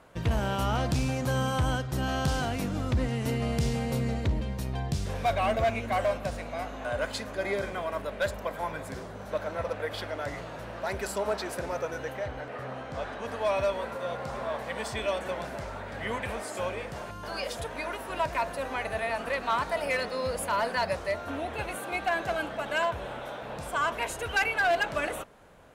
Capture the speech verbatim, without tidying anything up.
ತುಂಬಾ ಗಾಢವಾಗಿ ಕಾಡುವಂತ cinema. Rakshit ಕರಿಯರ್ನ one of the best performance ಇದು ಕನ್ನಡದ ಪ್ರೇಕ್ಷಕನಾಗಿ. ಥ್ಯಾಂಕ್ ಯು ಸೋ ಮಚ್ ಈ ಸಿನಿಮಾ ತಂದಿದ್ದಕ್ಕೆ. ಅದ್ಭುತವಾದ ಒಂದು ಕೆಮಿಸ್ಟ್ರಿ ಇರುವಂಥ ಒಂದು ಬ್ಯೂಟಿಫುಲ್ ಸ್ಟೋರಿ. ಅದು ಎಷ್ಟು ಬ್ಯೂಟಿಫುಲ್ ಆಗಿ ಕ್ಯಾಪ್ಚರ್ ಮಾಡಿದ್ದಾರೆ ಅಂದರೆ ಮಾತಲ್ಲಿ ಹೇಳೋದು ಸಾಲದಾಗತ್ತೆ. ಮೂಕ ವಿಸ್ಮಿತ ಅಂತ ಒಂದು ಪದ ಸಾಕಷ್ಟು ಬಾರಿ ನಾವೆಲ್ಲ ಬಳಸಿ